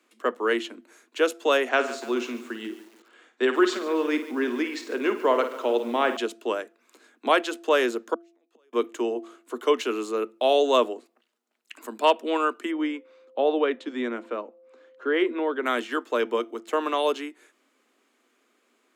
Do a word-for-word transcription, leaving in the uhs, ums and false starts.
preparation. JustPlay has a solution for you. They have recently released a new product called MyJustPlay. MyJustPlay is a personal playbook tool for coaches at all levels, from Pop Warner, Pee Wee, all the way to the N F L. Create and organize your playbook with terminology